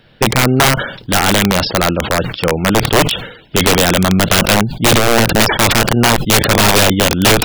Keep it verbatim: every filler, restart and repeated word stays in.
ጋና ለዓለም ያስተላልፏቸው መልእክቶች የገበያ ለመመጣጠን የኑሮ መስፋፋትና የከባቢ አየር ለውጥ